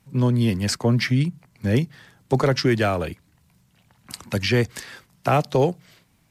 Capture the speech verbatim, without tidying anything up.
no nie, neskončí, hej, pokračuje ďalej. Takže táto